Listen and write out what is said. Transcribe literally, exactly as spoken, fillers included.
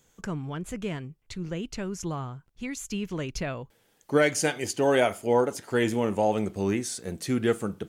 Welcome once again to Lehto's Law. Here's Steve Lehto. Greg sent me a story out of Florida. It's a crazy one involving the police and two different